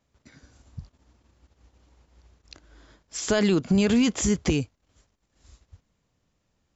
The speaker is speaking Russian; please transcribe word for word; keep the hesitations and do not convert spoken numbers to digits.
салют не рви цветы